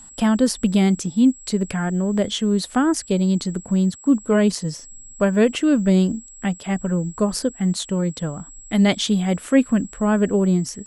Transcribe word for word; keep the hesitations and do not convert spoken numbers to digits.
Countess began to hint to the Cardinal that she was fast getting into the Queen's good graces by virtue of being a capital gossip and storyteller, and that she had frequent private audiences